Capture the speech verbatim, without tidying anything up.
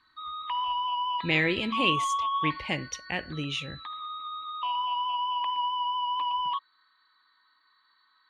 Marry in haste, repent at leisure.